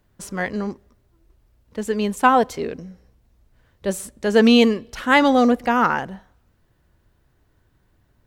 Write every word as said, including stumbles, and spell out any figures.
Merton, does it mean solitude? Does, does it mean time alone with God?